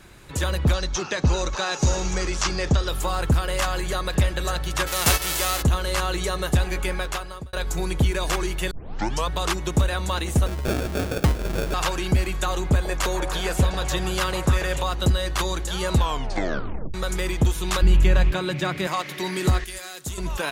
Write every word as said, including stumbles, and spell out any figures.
जन गण चुटे गोर का है कौम मेरी सीने तलवार खाने आलिया मैं कैंडला की जगह हथियार ठाने आलिया मैं जंग के मैदाना मेरा खून की रहोली खेल मैं बारूद पर हमारी संत लाहौरी मेरी दारू पहले तोड़ की है समझ नहीं आनी तेरे बात नए दौर की है मांग मैं मेरी दुश्मनी के कल जाके हाथ तू मिला के जिनता